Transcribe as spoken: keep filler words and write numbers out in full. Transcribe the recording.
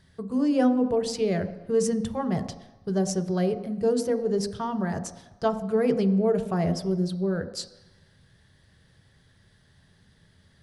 For Guglielmo Borsier, who is in torment with us of late, and goes there with his comrades, doth greatly mortify us with his words.